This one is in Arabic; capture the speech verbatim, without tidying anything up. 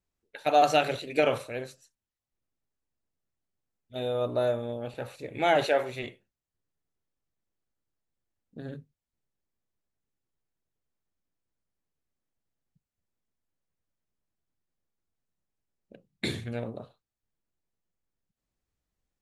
خلاص آخر شيء القرف، عرفت. اي والله ما شافوا شيء، ما شافوا شيء. مم. والله.